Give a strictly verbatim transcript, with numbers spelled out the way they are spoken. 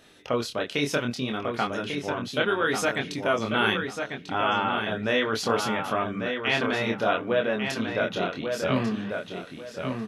post by K seventeen on the Confidential forums, February second, two thousand nine, uh, and they were sourcing it from anime dot web n t dot j p. So,